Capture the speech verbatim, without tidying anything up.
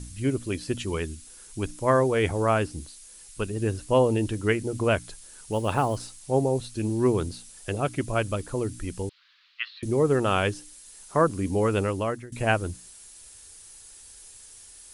beautifully situated, with faraway horizons, but it has fallen into great neglect, while the house, almost in ruins and occupied by colored people, is to northern eyes hardly more than a larger cabin.